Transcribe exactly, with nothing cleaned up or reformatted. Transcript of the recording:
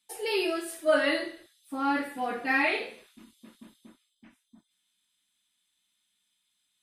mostly useful for fertile